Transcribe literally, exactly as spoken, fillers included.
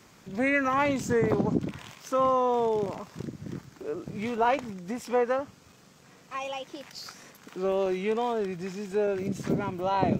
Very nice. So, you like this weather? I like it. So, you know, this is uh, Instagram Live.